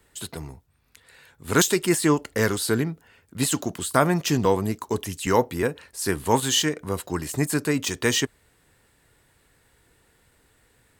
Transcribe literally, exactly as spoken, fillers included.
му. Връщайки се от Ерусалим, високопоставен чиновник от Етиопия се возеше в колесницата и четеше